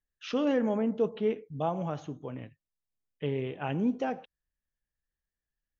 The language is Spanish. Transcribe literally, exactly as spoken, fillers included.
Yo desde el momento que, vamos a suponer, eh, Anita